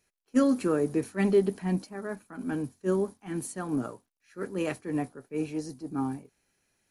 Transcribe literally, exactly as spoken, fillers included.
Killjoy befriended Pantera frontman Phil Anselmo shortly after Necrophasia's demise.